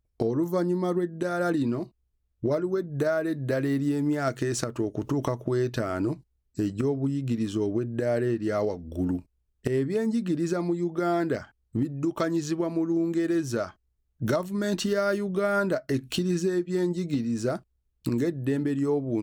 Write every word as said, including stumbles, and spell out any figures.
Oluvannyuma lw'eddaala lino, waliwo eddaala eddala ery'emyaka esatu okutuuka ku etaano egy'obuyigiriza obw'eddaala erya waggulu. Ebyenjigiriza mu Uganda biddukanyizibwa mu Lungereza. Gavumenti ya Uganda ekkiriza ebyenjigiriza ng'eddembe ly'obuntu